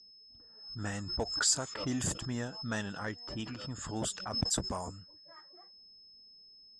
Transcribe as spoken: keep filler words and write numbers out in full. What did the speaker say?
Mein Boxsack hilft mir, meinen alltäglichen Frust abzubauen.